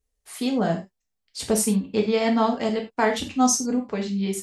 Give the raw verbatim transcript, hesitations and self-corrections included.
Fila, tipo assim, ele é, no... ele é parte do nosso grupo hoje em dia.